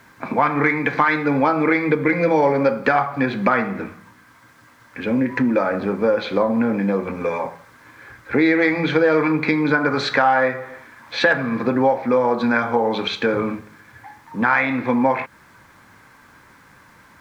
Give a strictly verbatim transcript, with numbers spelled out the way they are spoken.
And one ring to find them, one ring to bring them all, and the darkness bind them. It is only two lines of verse long known in elven lore. Three rings for the elven kings under the sky, seven for the dwarf lords in their halls of stone, nine for mortal